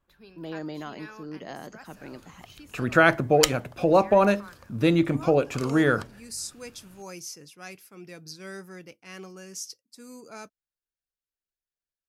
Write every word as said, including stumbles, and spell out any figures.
may or may not include uh, the covering of the head. To retract the bolt, you have to pull up on it, then you can pull it to the rear. You switch voices, right, from the observer, the analyst, to uh,